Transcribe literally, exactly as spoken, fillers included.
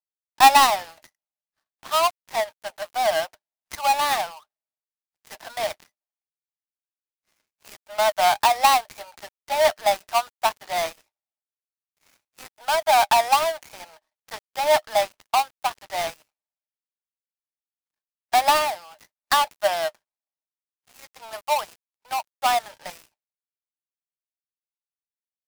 Allowed. Past tense of the verb to allow. To permit. His mother allowed him to stay up late on Saturday. His mother allowed him to stay up late on Saturday. Allowed. Adverb. Using the voice, not silently.